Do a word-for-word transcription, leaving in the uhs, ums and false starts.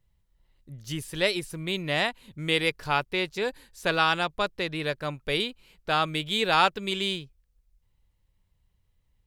जिसलै इस म्हीनै मेरे खाते च सलाना भत्ते दी रकम पेई तां मिगी राह्त मिली।